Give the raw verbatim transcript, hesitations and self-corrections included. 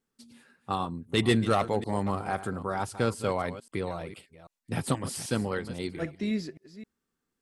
Um, they didn't drop Oklahoma after Nebraska, so I feel like that's almost similar as Navy. Like these